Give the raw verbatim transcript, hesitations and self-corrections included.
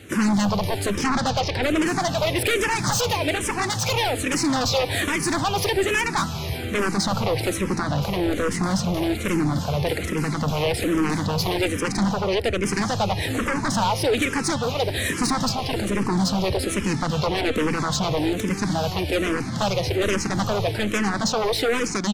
感情とかこっちを体だし体の目立たないところでつけるんじゃない。欲しいと目指す方につけるよ。それが真の推しを愛するファンの姿じゃないのか。でも私は彼を否定することはない。彼のことを愛する者の一人なのだから、誰か一人だけと愛する者がいると、その事実は人の心を豊かにする。まさかが心こそ明日を生きる価値をと思うのだ。そして私の取る活力を存在として世間一般でどのようにと言われる推しなど人気できるなら関係ない。誰が知る誰が知らなかろうが関係ない。私は推しを愛している。